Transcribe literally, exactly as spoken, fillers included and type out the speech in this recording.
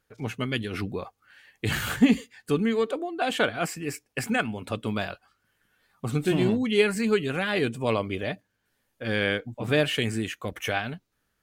most már megy a zsuga. Tudod, mi volt a mondása rá? Azt, hogy ezt, ezt nem mondhatom el. Azt mondta, hogy hmm. ő úgy érzi, hogy rájött valamire a versenyzés kapcsán,